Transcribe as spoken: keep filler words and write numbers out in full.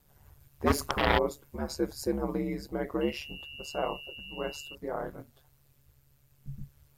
This caused massive Sinhalese migration to the south and west of the island.